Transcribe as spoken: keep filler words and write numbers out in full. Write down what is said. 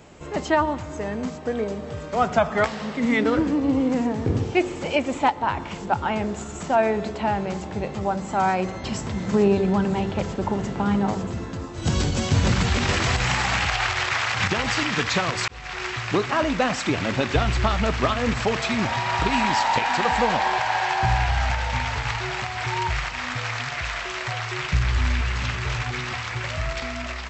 That's Alison. Brilliant. Go on, tough girl. You can handle it. Yeah. This is a setback, but I am so determined to put it to one side. Just really want to make it to the quarterfinals. Dancing the Charleston. Will Ali Bastian and her dance partner Brian Fortuna please take to the floor?